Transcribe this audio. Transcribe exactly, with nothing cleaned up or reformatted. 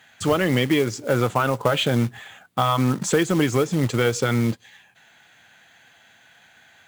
was wondering, maybe as, as a final question, um, say somebody's listening to this and